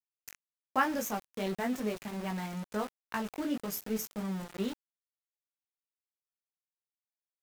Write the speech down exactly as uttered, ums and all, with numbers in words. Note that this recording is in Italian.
Quando soffia il vento del cambiamento, alcuni costruiscono muri,